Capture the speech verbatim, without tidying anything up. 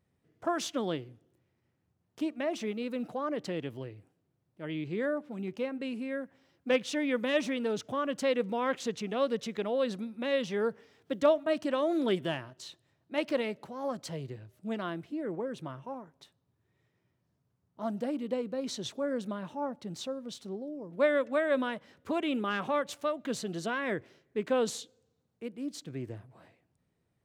Personally, keep measuring even quantitatively. Are you here when you can be here? Make sure you're measuring those quantitative marks that you know that you can always measure, but don't make it only that. Make it a qualitative. When I'm here, where's my heart? On a day-to-day basis, where is my heart in service to the Lord? Where, where am I putting my heart's focus and desire? Because it needs to be that way.